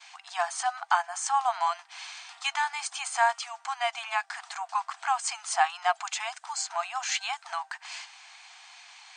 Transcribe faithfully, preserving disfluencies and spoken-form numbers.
Ja sam Ana Solomon. jedanaest je sati u ponedjeljak drugog prosinca i na početku smo još jednog